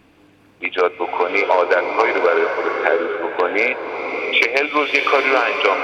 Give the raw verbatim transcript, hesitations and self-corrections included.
ایجاد بکنی، عادت‌هایی رو برای خودت تعریف بکنی، چهل روز یک کاری رو انجام